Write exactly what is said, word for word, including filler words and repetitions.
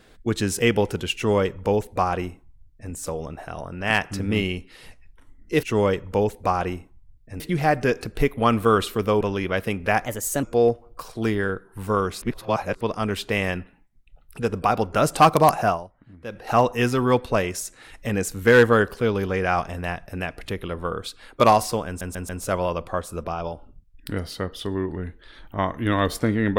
which is able to destroy both body and soul in hell. And that, to mm-hmm. me, if destroy both body and if you had to, to pick one verse for those who believe, I think that as a simple, clear verse, people to understand that the Bible does talk about hell, that hell is a real place, and it's very, very clearly laid out in that in that particular verse, but also in, in, in several other parts of the Bible. Yes, absolutely. Uh, you know, I was thinking about